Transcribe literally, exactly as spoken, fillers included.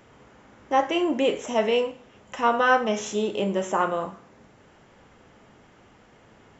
nothing beats having Kamameshi in the summer